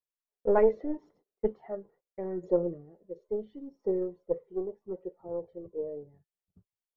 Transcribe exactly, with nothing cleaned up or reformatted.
Licensed to Tempe, Arizona, the station serves the Phoenix metropolitan area.